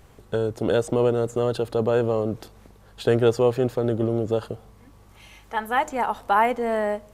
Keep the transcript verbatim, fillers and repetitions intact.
äh, zum ersten Mal bei der Nationalmannschaft dabei war und ich denke, das war auf jeden Fall eine gelungene Sache. Dann seid ihr auch beide